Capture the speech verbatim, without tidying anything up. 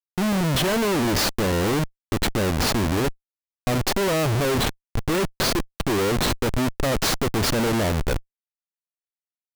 We generally say, explained Celia, until our host breaks it to us that we can't stick us any longer.